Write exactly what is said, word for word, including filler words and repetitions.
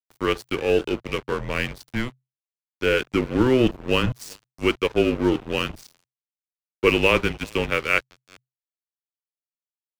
for us to all open up our minds to, that the world wants what the whole world wants, but a lot of them just don't have access.